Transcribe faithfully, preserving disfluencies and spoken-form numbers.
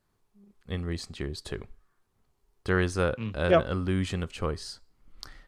in recent years too. There is a mm. an yep. illusion of choice.